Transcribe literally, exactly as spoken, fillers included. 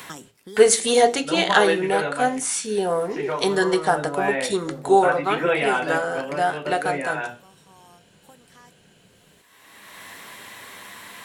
Pues fíjate que hay una canción en donde canta como Kim Gordon, que es la, la, la cantante.